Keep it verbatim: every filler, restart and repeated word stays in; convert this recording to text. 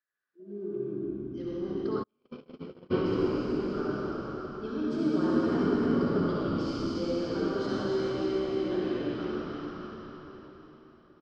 うん。でも本当そうなんか日本人はやっぱりあの言葉気にして他の人のせいにすることができるのかな。